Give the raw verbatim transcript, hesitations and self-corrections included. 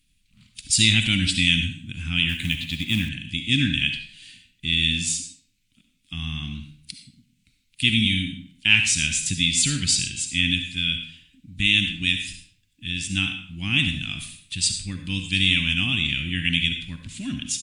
So you have to understand how you're connected to the internet. The internet is um, giving you access to these services, and if the bandwidth is not wide enough to support both video and audio, you're going to get a poor performance.